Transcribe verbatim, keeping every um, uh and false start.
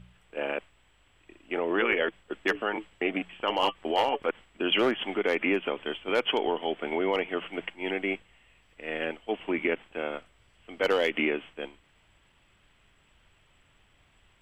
that, you know, really are, are different, maybe some off the wall, but there's really some good ideas out there. So that's what we're hoping. We want to hear from the community and hopefully get uh, some better ideas than